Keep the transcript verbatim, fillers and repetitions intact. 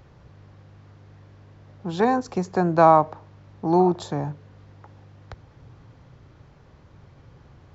женский стендап лучшее